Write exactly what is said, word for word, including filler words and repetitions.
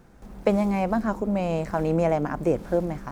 เป็นยังไงบ้างคะคุณเมย์คราวนี้มีอะไรมาอัปเดตเพิ่มไหมคะ